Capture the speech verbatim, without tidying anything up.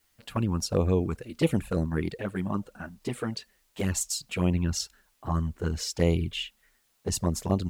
twenty-one Soho with a different film read every month and different guests joining us on the stage. This month's London